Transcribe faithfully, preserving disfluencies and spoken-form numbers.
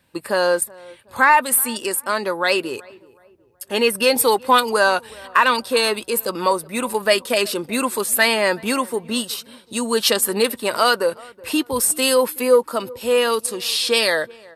because privacy is underrated. And it's getting to a point where I don't care if it's the most beautiful vacation, beautiful sand, beautiful beach, you with your significant other, people still feel compelled to share